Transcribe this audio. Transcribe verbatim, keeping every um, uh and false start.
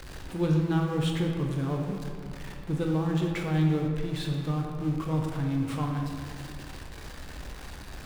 It was a narrow strip of velvet, with a larger triangular piece of dark blue cloth hanging from it.